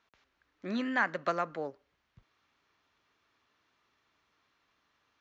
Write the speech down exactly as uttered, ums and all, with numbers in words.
не надо балабол